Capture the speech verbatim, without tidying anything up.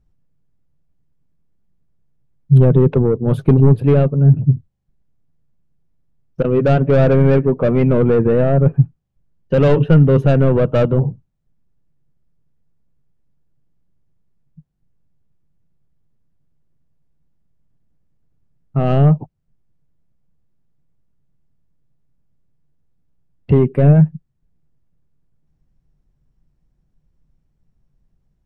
यार ये तो बहुत मुश्किल पूछ लिया आपने। संविधान के बारे में मेरे को कमी नॉलेज है यार। चलो ऑप्शन दो शायद मैं बता दूं। हाँ ठीक है।